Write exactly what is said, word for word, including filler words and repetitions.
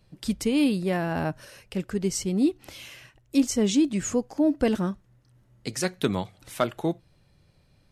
quitté il y a quelques décennies. Il s'agit du faucon pèlerin. Exactement. Falco